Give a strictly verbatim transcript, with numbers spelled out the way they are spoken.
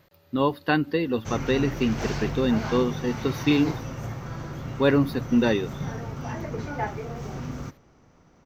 No obstante, los papeles que interpretó en todos estos filmes fueron secundarios.